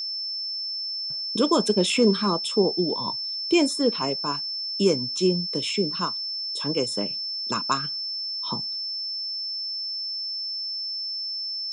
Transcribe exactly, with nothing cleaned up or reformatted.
如果这个讯号错误哦，电视台把眼睛的讯号传给谁？喇叭。好。